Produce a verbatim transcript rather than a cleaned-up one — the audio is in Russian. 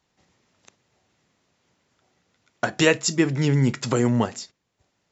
опять тебе в дневник твою мать